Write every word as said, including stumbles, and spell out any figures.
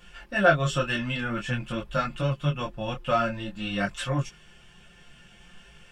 Nell'agosto del millenovecentottantotto, dopo otto anni di atroci